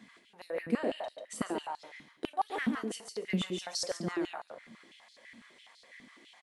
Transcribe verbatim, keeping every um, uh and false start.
Very good, said Matt. But what happens if divisions are still narrow?